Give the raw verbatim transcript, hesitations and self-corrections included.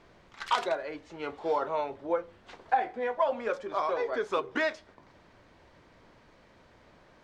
I got an A T M card, homeboy. Hey, Pam, roll me up to the oh, store. Ain't right this a bitch?